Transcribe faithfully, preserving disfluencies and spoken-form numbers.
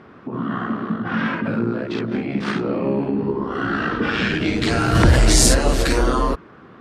And let your beat flow. You got yourself go.